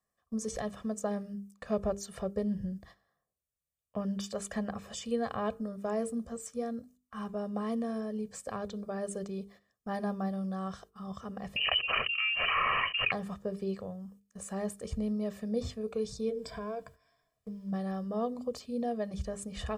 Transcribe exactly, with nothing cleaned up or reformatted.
um sich einfach mit seinem Körper zu verbinden. Und das kann auf verschiedene Arten und Weisen passieren, aber meine liebste Art und Weise, die meiner Meinung nach auch am effektivsten ist, einfach Bewegung. Das heißt, ich nehme mir für mich wirklich jeden Tag in meiner Morgenroutine, wenn ich das nicht schaffe,